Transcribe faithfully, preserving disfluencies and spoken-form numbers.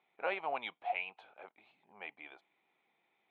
You know, even when you paint, you may be this,